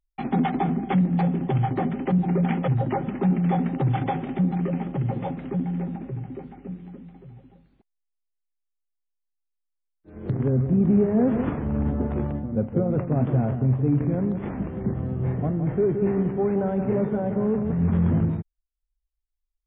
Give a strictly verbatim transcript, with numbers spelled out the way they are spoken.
The P B S, the Purest Broadcasting Station, on thirteen forty-nine kilocycles.